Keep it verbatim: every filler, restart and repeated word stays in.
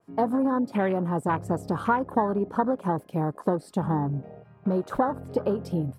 Every Ontarian has access to high-quality public health care close to home. May twelfth to eighteenth,